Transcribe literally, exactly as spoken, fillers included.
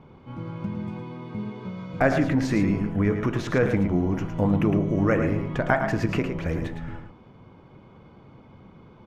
As you can see, we have put a skirting board on the door already to act as a kick plate,